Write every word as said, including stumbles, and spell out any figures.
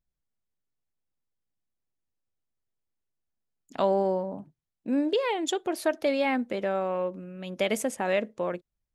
O mm, bien, yo por suerte bien, pero me interesa saber por